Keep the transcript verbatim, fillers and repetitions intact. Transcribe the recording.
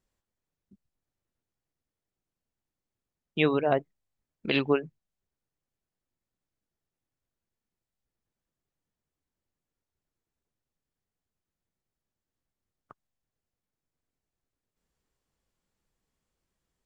युवराज। बिल्कुल।